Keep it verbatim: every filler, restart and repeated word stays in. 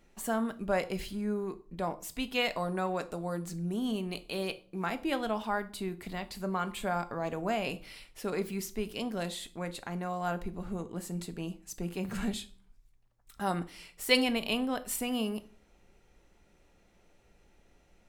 Some, but if you don't speak it or know what the words mean, it might be a little hard to connect to the mantra right away. So if you speak English, which I know a lot of people who listen to me speak English, um, singing in English, singing